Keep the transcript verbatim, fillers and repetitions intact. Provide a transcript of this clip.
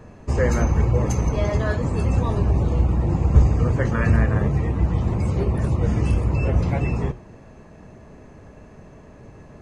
Same as before. Yeah, no, this, this one we can believe. It looks like nine nine nine. That's